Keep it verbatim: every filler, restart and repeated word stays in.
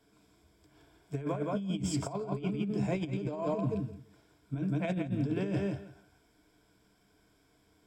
Det var iskald vind hele dagen, men endelig